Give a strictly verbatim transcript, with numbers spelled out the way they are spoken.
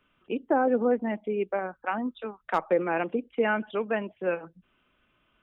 itāļu glezniecība, franču, kā piemēram Ticiāns, Rubens,